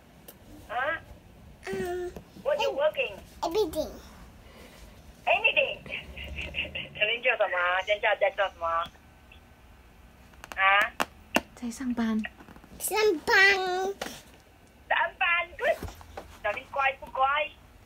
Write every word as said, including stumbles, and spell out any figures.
Huh? Um, what are you working? Everything. Anything. 陈琳做什么？现在在做什么？啊？在上班。上班。上班 ，good。陈琳乖不乖？